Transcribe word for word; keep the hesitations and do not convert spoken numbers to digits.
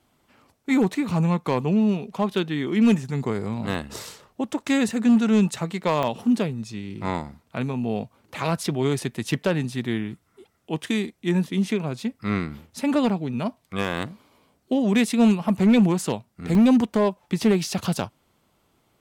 이게 어떻게 가능할까? 너무 과학자들이 의문이 드는 거예요. 네. 어떻게 세균들은 자기가 혼자인지 어. 아니면 뭐 다 같이 모여있을 때 집단인지를 어떻게 얘네들 인식을 하지? 음. 생각을 하고 있나? 네. 어, 우리 지금 한 백 명 모였어. 음. 백 명부터 빛을 내기 시작하자.